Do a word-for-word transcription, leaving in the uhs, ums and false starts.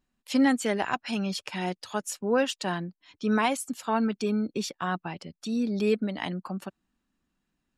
Finanzielle Abhängigkeit trotz Wohlstand. Die meisten Frauen, mit denen ich arbeite, die leben in einem komfortablen